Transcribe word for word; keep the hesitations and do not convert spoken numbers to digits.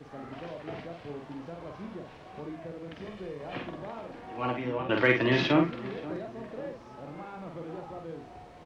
You want to be the one to break the news to him?